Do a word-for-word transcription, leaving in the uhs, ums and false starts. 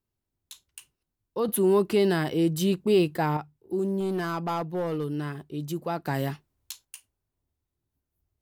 Otu nwoke na-eji kpee ka onye na-agba bọọlụ na-ejikwa aka ya.